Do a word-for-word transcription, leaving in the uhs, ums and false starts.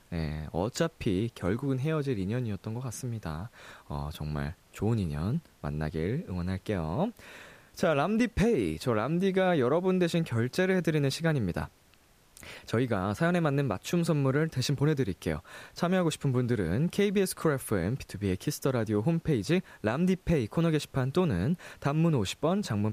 네, 어차피 결국은 헤어질 인연이었던 것 같습니다. 어, 정말 좋은 인연 만나길 응원할게요. 자, 람디페이. 저 람디가 여러분 대신 결제를 해드리는 시간입니다. 저희가 사연에 맞는 맞춤 선물을 대신 보내드릴게요. 참여하고 싶은 분들은 케이비에스 쿨 에프엠 비투비의 키스더라디오 홈페이지 람디페이 코너 게시판 또는 단문 오십 원, 장문